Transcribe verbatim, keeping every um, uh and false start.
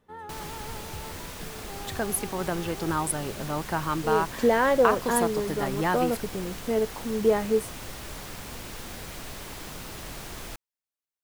Vy ste povedali, že je to naozaj veľká hanba. Claro, ako sa to teda javí?